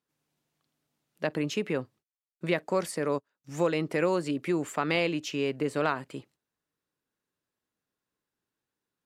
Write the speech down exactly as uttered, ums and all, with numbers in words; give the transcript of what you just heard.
Da principio vi accorsero volenterosi i più famelici e desolati.